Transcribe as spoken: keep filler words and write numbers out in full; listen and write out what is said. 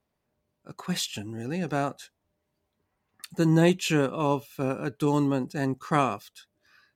a question, really, about the nature of uh, adornment and craft.